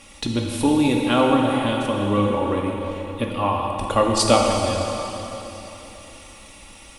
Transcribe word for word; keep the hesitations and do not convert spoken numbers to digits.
It had been fully an hour and a half on the road already, and ah, the car was stopping now.